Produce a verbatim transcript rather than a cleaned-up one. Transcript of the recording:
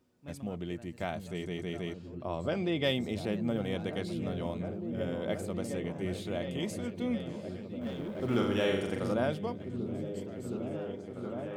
Ez Mobility Kft. A vendégeim, és egy nagyon érdekes, nagyon extra beszélgetésre készültünk. Örülök, hogy eljöttetek az adásba.